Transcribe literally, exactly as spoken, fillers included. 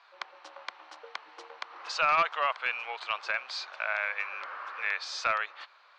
So I grew up in Walton-on-Thames, uh, in near Surrey.